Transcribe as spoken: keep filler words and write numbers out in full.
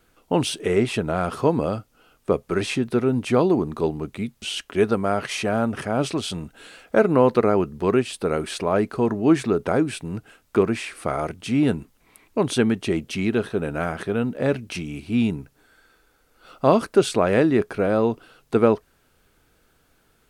Ons eish en a chumma, va brishider en jollowen golmugit, skridamach shan chaslesen, er not rouwt burrish drou sly cor wujle dousen, gurish far gien. Ons image e gierichen en acheren er g heen. Ach de sly elje krel, de wel